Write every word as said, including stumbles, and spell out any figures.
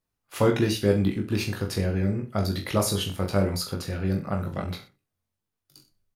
Folglich werden die üblichen Kriterien, also die klassischen Verteilungskriterien, angewandt.